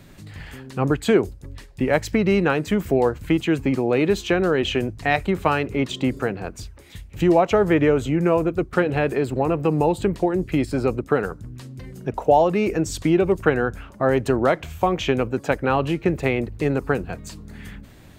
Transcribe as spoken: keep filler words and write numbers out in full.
Number two, the X P D nine twenty-four features the latest generation AccuFine H D printheads. If you watch our videos, you know that the printhead is one of the most important pieces of the printer. The quality and speed of a printer are a direct function of the technology contained in the printheads.